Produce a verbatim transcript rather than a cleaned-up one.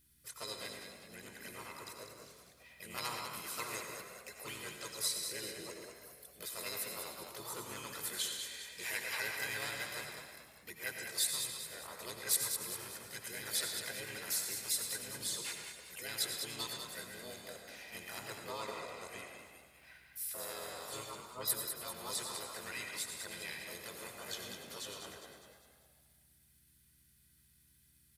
القدر المنعقد القدر الملعب بيخرج كل الطاقة السلبية اللي جواك بتخرجها في الملعب وبتخرج منه كفرش. دي حاجة حاجة تانية بقى إن أنت بتجدد أصلا عضلات جسمك كلها. ممكن تلاقي نفسك بتقلل من السرير مثلا تاني يوم الصبح تلاقي نفسك طول النهار فاهم أنت أنت عندك باور رهيب. فواظب تبقى مواظب على التمارين أصلا كمان يعني لو أنت بتروح على جيم منتظم على